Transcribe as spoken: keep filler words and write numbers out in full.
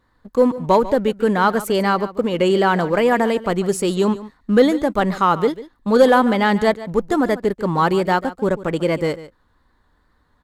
க்கும் பௌத்த பிக்கு நாகசேனாவுக்கும் இடையிலான உரையாடலை பதிவு செய்யும் மிலிந்த பன்ஹாவில் முதலாம் மெனாண்டர் புத்த மதத்திற்கு மாறியதாக கூறப்படுகிறது.